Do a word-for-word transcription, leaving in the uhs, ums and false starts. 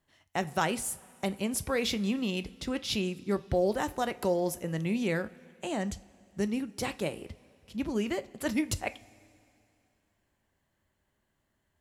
advice and inspiration you need to achieve your bold athletic goals in the new year and the new decade. Can you believe it? It's a new decade.